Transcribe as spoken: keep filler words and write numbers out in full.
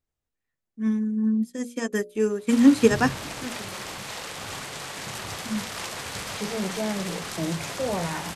嗯，剩下的就行程写了吧。那什么？嗯，其实你这样也不错啦。